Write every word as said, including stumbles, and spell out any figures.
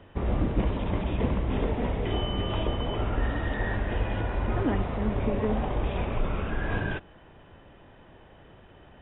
Nice and